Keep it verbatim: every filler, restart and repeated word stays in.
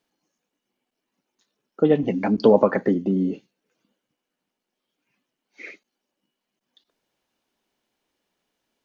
ก็ยังเห็นทำตัวปกติดี